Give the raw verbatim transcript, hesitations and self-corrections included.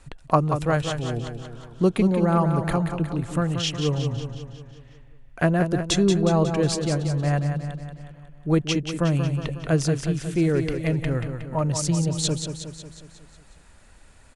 on the threshold, looking around the comfortably furnished room, and at the two well-dressed young men, which it framed as if he feared to enter on a scene of surprise.